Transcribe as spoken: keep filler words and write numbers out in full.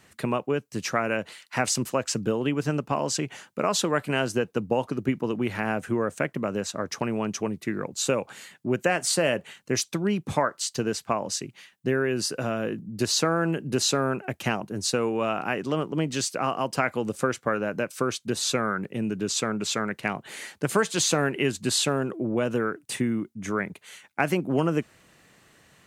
come up with to try to have some flexibility within the policy, but also recognize that the bulk of the people that we have who are affected by this are twenty-one, twenty-two-year-olds. So with that said, there's three parts to this policy. There is uh, discern, discern, account. And so uh, I, let, let me just, I'll, I'll tackle the first part of that, that first discern in the discern, discern account. The first discern is discern whether to drink. I think one of the